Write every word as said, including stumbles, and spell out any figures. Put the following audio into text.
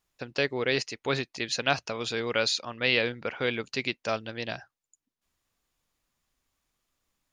Tähtsam tegur Eesti positiivse nähtavuse juures on meie ümber hõljuv digitaalne vine.